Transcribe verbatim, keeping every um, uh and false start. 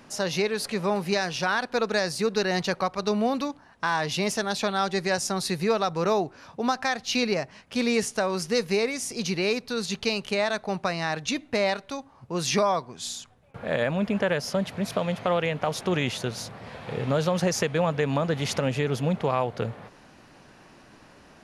Passageiros que vão viajar pelo Brasil durante a Copa do Mundo, a Agência Nacional de Aviação Civil elaborou uma cartilha que lista os deveres e direitos de quem quer acompanhar de perto os jogos. É muito interessante, principalmente para orientar os turistas. Nós vamos receber uma demanda de estrangeiros muito alta.